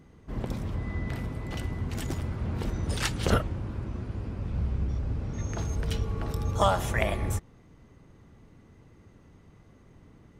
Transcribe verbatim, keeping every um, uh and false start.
Poor friends.